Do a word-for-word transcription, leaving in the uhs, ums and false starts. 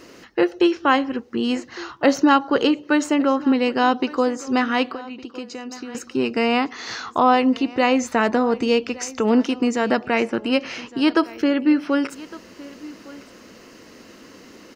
Fifty five rupees और इसमें आपको एट परसेंट ऑफ मिलेगा बिकॉज इसमें हाई क्वालिटी के जेम्स यूज़ किए गए हैं और इनकी प्राइस ज़्यादा होती है। एक एक स्टोन की इतनी ज़्यादा प्राइस होती है, ये तो फिर भी फुल